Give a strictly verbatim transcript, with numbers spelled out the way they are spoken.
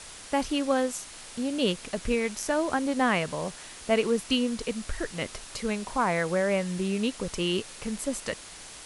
That he was unique appeared so undeniable that it was deemed impertinent to inquire wherein the uniquity consisted.